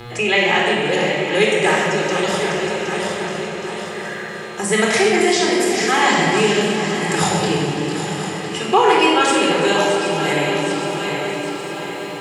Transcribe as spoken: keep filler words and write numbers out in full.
תהילה יעדים, לא הגדרתי יותר נכון. אז זה מתחיל בזה שאני צריכה להגדיר את החוקים. עכשיו בואו נגיד משהו לגבי החוקים האלה.